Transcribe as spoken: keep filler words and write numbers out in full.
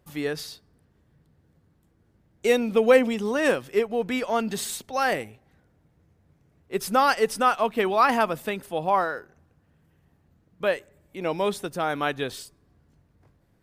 obvious in the way we live. It will be on display. It's not, it's not, okay, well, I have a thankful heart, but, you know, most of the time I just,